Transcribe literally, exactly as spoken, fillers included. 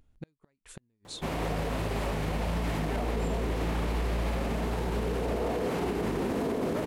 No great for news.